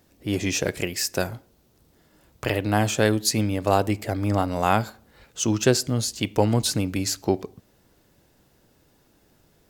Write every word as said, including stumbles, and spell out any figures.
Ježiša Krista. Prednášajúcim je vladyka Milan Lach, v súčasnosti pomocný biskup